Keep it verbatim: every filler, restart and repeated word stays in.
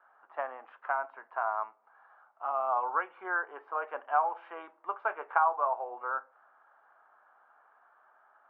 the ten inch concert tom. Uh, right here, it's like an L shape, looks like a cowbell holder.